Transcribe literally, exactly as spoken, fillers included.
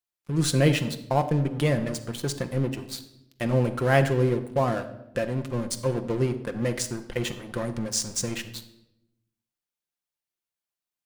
Hallucinations often begin as persistent images and only gradually acquire that influence over belief that makes the patient regard them as sensations.